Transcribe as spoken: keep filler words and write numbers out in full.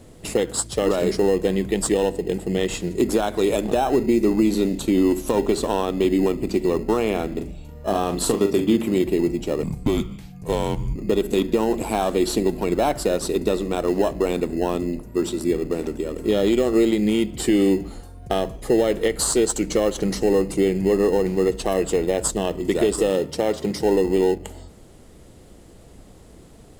tricks, charge right. controller gun, you can see all of the information. Exactly, and that would be the reason to focus on maybe one particular brand um, so that they do communicate with each other. But, um, but if they don't have a single point of access, it doesn't matter what brand of one versus the other brand of the other. Yeah, you don't really need to uh, provide access to charge controller through an inverter or inverter charger. That's not, exactly. because the charge controller will